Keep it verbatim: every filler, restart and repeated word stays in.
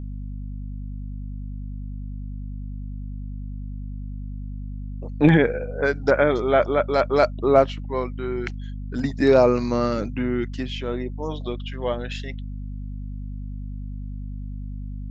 Là, là, là, là, là, tu parles de littéralement de questions-réponses, donc tu vois un chien